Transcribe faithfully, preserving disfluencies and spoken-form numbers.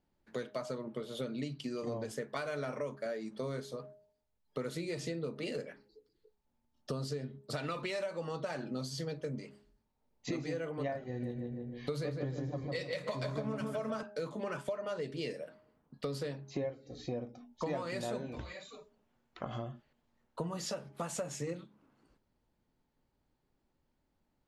después pasa por un proceso en líquido donde oh. separa la roca y todo eso, pero sigue siendo piedra. Entonces, o sea, no piedra como tal, no sé si me entendí. Sí, no piedra sí, como ya, tal. Ya, ya, ya, ya. Entonces, es, es, es, como, es, como una forma, es como una forma de piedra. Entonces, cierto, cierto. ¿Cómo sí, eso? Final... ¿Cómo eso? Ajá. ¿Cómo esa pasa a ser